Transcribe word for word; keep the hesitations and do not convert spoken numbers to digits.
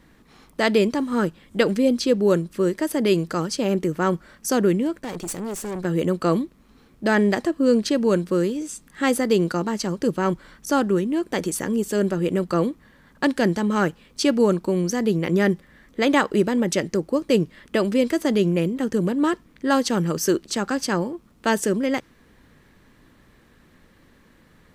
đã đến thăm hỏi, động viên chia buồn với các gia đình có trẻ em tử vong do đuối nước tại thị xã Nghi Sơn và huyện Nông Cống. Đoàn đã thắp hương chia buồn với hai gia đình có ba cháu tử vong do đuối nước tại thị xã Nghi Sơn và huyện Nông Cống. Ân cần thăm hỏi, chia buồn cùng gia đình nạn nhân. Lãnh đạo Ủy ban Mặt trận Tổ quốc tỉnh động viên các gia đình nén đau thương mất mát, lo tròn hậu sự cho các cháu và sớm lấy lại